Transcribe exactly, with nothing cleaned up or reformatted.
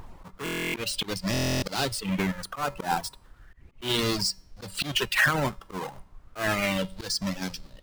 previous to this man that I've seen doing this podcast, is the future talent pool of this management.